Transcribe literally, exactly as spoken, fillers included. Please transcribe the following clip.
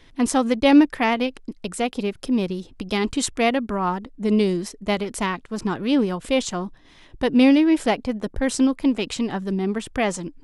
And so the Democratic Executive Committee began to spread abroad the news that its act was not really official, but merely reflected the personal conviction of the members present